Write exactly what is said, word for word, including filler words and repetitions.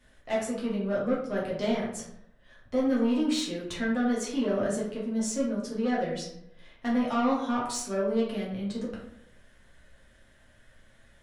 executing what looked like a dance. Then the leading shoe turned on its heel as if giving a signal to the others, and they all hopped slowly again into the